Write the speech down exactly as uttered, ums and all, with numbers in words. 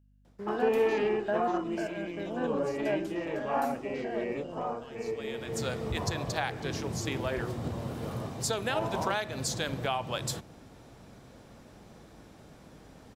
And it's, a, it's intact, as you'll see later. So now to the dragon stem goblet.